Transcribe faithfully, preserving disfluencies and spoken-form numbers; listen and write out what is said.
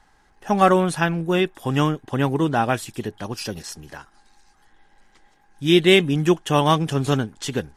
평화로운 삶의 번영, 번영으로 나아갈 수 있게 됐다고 주장했습니다. 이에 대해 민족저항전선은 측은